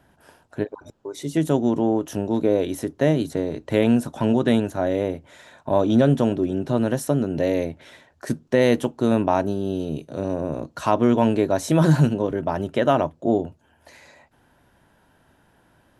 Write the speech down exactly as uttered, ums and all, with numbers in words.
그래가지고 실질적으로 중국에 있을 때 이제 대행사, 광고 대행사에 어, 이 년 정도 인턴을 했었는데 그때 조금 많이 어, 갑을 관계가 심하다는 거를 많이 깨달았고